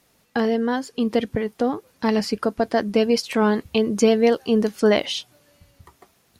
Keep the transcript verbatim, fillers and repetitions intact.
Además interpretó a la psicópata Debbie Strand en "Devil in the Flesh".